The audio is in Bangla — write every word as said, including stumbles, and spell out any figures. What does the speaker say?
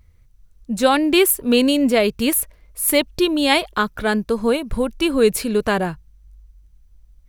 জণ্ডিস মেনিঞ্জাইটিস সেপ্টিমিয়ায় আক্রান্ত হয়ে ভর্তি হয়েছিল তারা